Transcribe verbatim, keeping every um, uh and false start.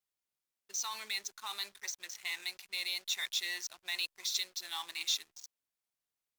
The song remains a common Christmas hymn in Canadian churches of many Christian denominations.